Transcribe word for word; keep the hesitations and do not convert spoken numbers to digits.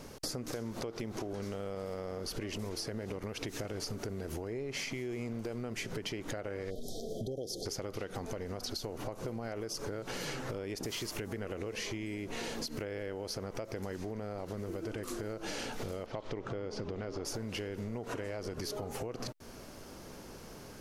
Suntem tot timpul în sprijinul semenilor noștri care sunt în nevoie și îi îndemnăm și pe cei care doresc să se alăture campaniei noastre să o facă, mai ales că este și spre binele lor și spre o sănătate mai bună, având în vedere că faptul că se donează sânge nu creează disconfort.